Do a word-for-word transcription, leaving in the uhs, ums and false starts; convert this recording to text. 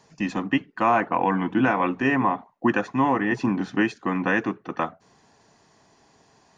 Eestis on pikka aega olnud üleval teema, kuidas noori esindusvõistkonda edutada.